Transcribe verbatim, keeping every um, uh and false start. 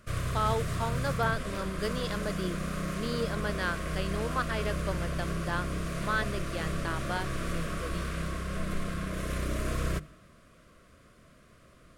ꯄꯥꯎ ꯐꯥꯎꯅꯕ ꯉꯝꯒꯅꯤ ꯑꯃꯗꯤ ꯃꯤ ꯑꯃꯅ ꯀꯩꯅꯣꯝꯃ ꯍꯥꯏꯔꯛꯄ ꯃꯇꯝꯗ ꯃꯥꯅ ꯒ꯭ꯌꯥꯟ ꯇꯥꯕ ꯍꯦꯟꯒꯅꯤ꯫